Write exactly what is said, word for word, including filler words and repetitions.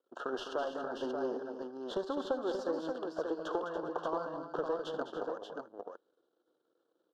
for Australian of the Year. She has also received a Victorian Crime Prevention Award.